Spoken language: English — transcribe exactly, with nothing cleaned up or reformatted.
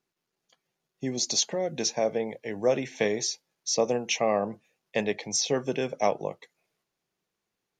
He was described as having a ruddy face, Southern charm, and a conservative outlook.